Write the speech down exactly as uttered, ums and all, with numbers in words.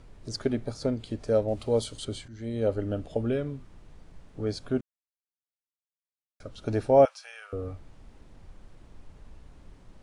Est-ce que les personnes qui étaient avant toi sur ce sujet avaient le même problème? Ou est-ce que... Parce que des fois, tu sais, euh,